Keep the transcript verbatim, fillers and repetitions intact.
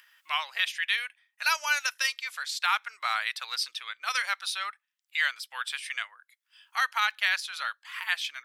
Model History Dude, and I wanted to thank you for stopping by to listen to another episode here on the Sports History Network. Our podcasters are passionate